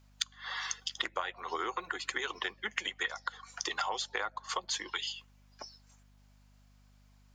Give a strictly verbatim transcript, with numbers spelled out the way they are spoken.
Die beiden Röhren durchqueren den Uetliberg, den Hausberg von Zürich.